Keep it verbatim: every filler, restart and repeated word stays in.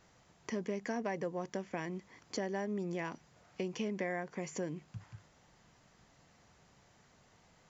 Tribeca by the Waterfront, Jalan Minyak and Canberra Crescent.